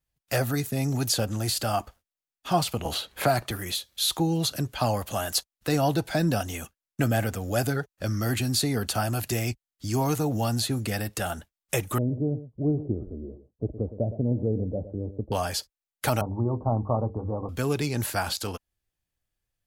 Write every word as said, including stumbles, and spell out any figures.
everything would suddenly stop. Hospitals, factories, schools, and power plants, they all depend on you. No matter the weather, emergency, or time of day, you're the ones who get it done. At Grainger, we're here for you with professional-grade industrial supplies. Count on real-time product availability and fast delivery.